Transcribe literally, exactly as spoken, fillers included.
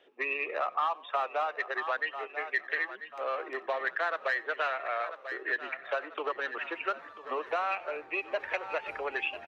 د عام ساده د غریبانه ژوند کې یو باوقاره بایزه یعنی اقتصادي توګه په مشکل نو دا د خلک داسې کولای شي